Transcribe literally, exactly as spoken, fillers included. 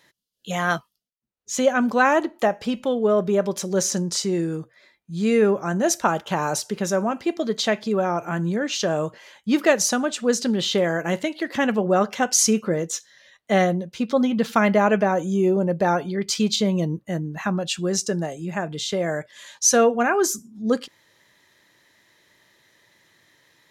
Yeah. See, I'm glad that people will be able to listen to you on this podcast because I want people to check you out on your show. You've got so much wisdom to share. And I think you're kind of a well-kept secret, and people need to find out about you and about your teaching and, and how much wisdom that you have to share. So when I was looking